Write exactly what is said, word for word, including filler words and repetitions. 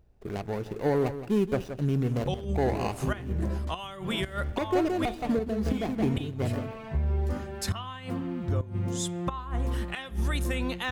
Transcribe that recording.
Kyllä voisi olla. Kiitos niminen K A. Kokeilepas muuten sinäkin niminen.